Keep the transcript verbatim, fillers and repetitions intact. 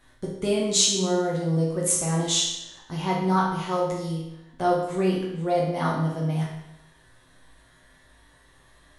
But then she murmured in liquid Spanish, I had not beheld thee, thou great red mountain of a man.